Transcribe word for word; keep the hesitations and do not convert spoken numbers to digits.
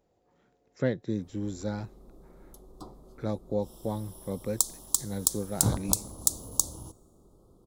Fred De Souza, Lau Kuo Kwong Robert, and Aziza Ali.